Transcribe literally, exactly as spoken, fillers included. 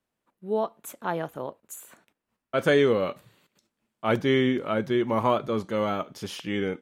What are your thoughts? I tell you what, I do, I do, my heart does go out to student